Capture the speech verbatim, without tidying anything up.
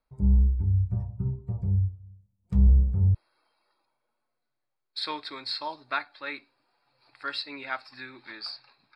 So to install the back plate, first thing you have to do is